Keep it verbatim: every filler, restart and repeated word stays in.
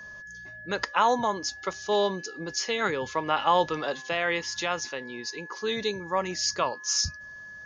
McAlmont performed material from that album at various jazz venues, including Ronnie Scott's.